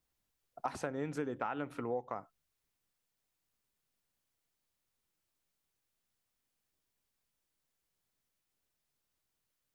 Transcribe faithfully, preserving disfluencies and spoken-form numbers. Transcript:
احسن ينزل يتعلم في الواقع.